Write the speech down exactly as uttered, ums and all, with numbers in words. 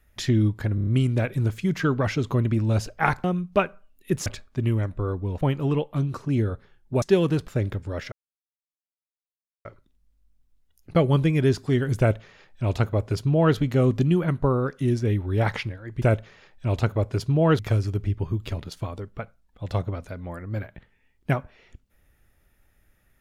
to kind of mean that in the future, Russia is going to be less active, but it's the new emperor will point a little unclear what still this think of Russia. But one thing that is clear is that, and I'll talk about this more as we go, the new emperor is a reactionary. That, and I'll talk about this more because of the people who killed his father, but I'll talk about that more in a minute. Now,